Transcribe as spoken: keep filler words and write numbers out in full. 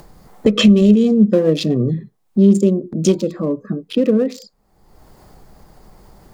The Canadian version, using digital computers,